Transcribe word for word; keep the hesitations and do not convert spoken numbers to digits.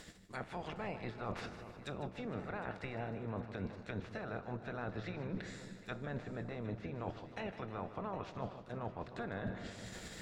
Maar volgens mij is dat de ultieme vraag die je aan iemand kunt, kunt stellen om te laten zien dat mensen met dementie nog eigenlijk wel van alles nog en nog wat kunnen.